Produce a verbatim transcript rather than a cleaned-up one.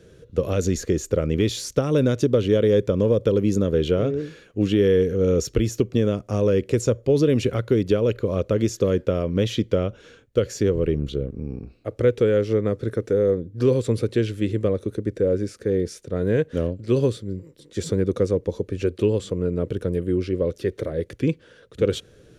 do ázijskej strany. Vieš, stále na teba žiari aj tá nová televízna väža, mm. už je e, sprístupnená, ale keď sa pozriem, že ako je ďaleko a takisto aj tá mešita, tak si hovorím, že... Mm. A preto ja, že napríklad, ja, dlho som sa tiež vyhýbal ako keby tej azijskej strane. No. Dlho som, tiež som nedokázal pochopiť, že dlho som napríklad nevyužíval tie trajekty, ktoré